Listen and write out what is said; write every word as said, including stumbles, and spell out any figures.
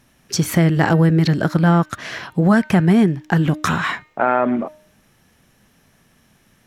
امتثال لأوامر الإغلاق وكمان اللقاح.